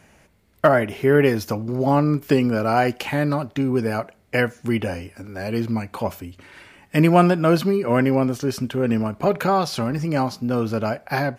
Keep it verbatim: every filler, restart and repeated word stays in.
All right, here it is. The one thing that I cannot do without every day, and that is my coffee. Anyone that knows me or anyone that's listened to any of my podcasts or anything else knows that I